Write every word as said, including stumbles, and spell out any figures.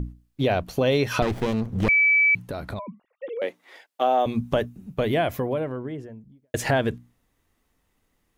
yeah, play hyphen dot com. Anyway, um, but but yeah, for whatever reason, you guys have it